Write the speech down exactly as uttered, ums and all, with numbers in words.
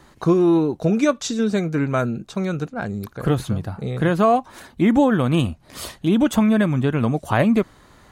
그 공기업 취준생들만 청년들은 아니니까요. 그렇습니다. 그렇죠? 예. 그래서 일부 언론이 일부 청년의 문제를 너무 과잉